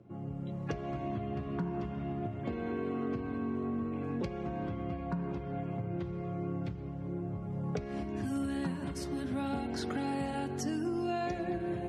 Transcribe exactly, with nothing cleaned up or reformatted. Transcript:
Who else would rocks cry out to